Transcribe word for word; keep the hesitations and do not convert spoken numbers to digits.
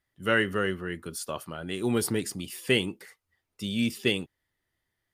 Very, very, very good stuff, man. It almost makes me think, do you think